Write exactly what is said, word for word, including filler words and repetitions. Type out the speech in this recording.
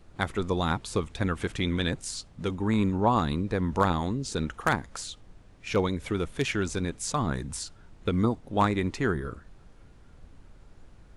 After the lapse of ten or fifteen minutes, the green rind embrowns and cracks, showing through the fissures in its sides the milk-white interior.